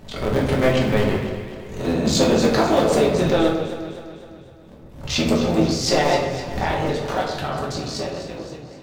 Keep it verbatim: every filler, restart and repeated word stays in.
of information maybe. So there's a couple of things that the chief of police said at his press conference. He said that